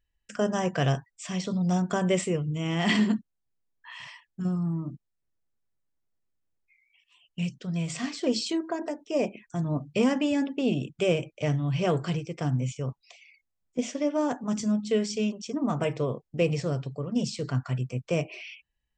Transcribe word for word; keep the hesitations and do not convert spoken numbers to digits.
つかないから、最初の難関ですよね。うん。えっとね、最初いっしゅうかんだけ、あの、Airbnb で、あの、部屋を借りてたんですよ。で、それは街の中心地の、まあ、割と便利そうなところにいっしゅうかん借りてて、